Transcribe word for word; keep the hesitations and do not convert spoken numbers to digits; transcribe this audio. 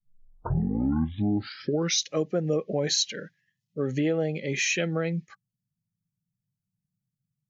forced open the oyster, revealing a shimmering